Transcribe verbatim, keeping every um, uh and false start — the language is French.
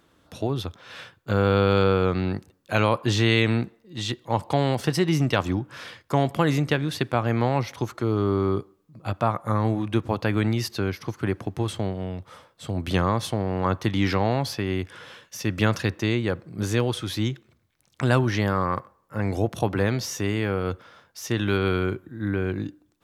prose. Euh, alors, j'ai, j'ai, quand on faisait des interviews, quand on prend les interviews séparément, je trouve que, à part un ou deux protagonistes, je trouve que les propos sont, sont bien, sont intelligents, c'est, c'est bien traité, il y a zéro souci. Là où j'ai un, un gros problème, c'est, euh, c'est le, le,